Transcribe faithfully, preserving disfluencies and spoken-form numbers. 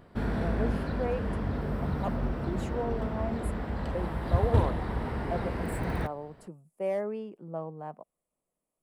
illustrate up visual lines a lower of the instant level to very low level.